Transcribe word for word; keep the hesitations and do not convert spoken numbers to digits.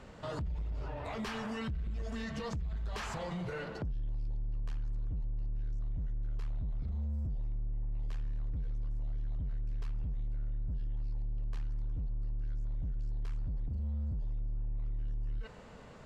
And we will end your week just like a Sunday.